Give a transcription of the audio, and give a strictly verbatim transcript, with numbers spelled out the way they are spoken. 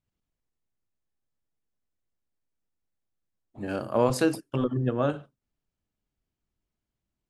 Ja, aber was hältst du von Lamine Yamal?